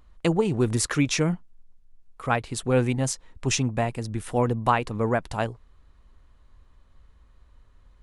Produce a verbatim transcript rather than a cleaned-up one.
"Away with this creature!" cried his worthiness, pushing back as before the bite of a reptile.